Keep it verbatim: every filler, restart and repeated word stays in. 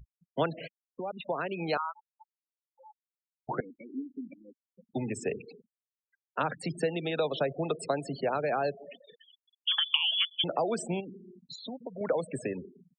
Und so habe ich vor einigen Jahren umgesägt. achtzig Zentimeter, wahrscheinlich hundertzwanzig Jahre alt. Von außen super gut ausgesehen.